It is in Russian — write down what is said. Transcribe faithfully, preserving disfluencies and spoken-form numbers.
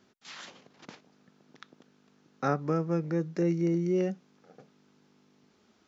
а б в г д е е